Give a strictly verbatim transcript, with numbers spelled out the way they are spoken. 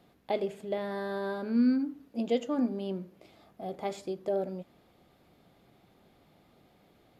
الف لام. اینجا چون میم تشدید دار میشه